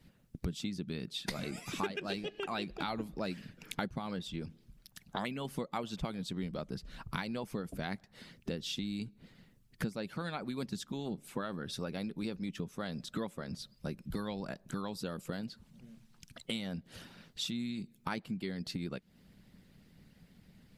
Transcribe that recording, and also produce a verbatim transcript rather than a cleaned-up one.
but she's a bitch. Like, high, like, like out of like, I promise you. I know for I was just talking to Sabrina about this. I know for a fact that she, because like her and I, we went to school forever. So like I we have mutual friends, girlfriends, like girl girls that are friends, and she I can guarantee like